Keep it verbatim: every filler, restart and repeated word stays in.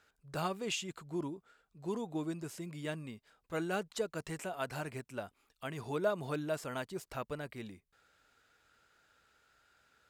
दहावे शीख गुरु, गुरु गोविंद सिंग यांनी प्रल्हादच्या कथेचा आधार घेतला आणि होला मोहल्ला सणाची स्थापना केली.